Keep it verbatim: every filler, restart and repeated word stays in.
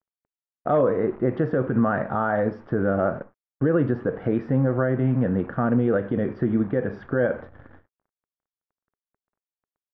Oh, it, it just opened my eyes to the really just the pacing of writing and the economy. Like, you know, so you would get a script